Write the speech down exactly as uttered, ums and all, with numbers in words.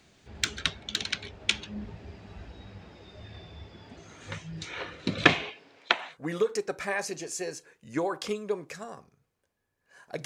We looked at the passage that says, your kingdom come.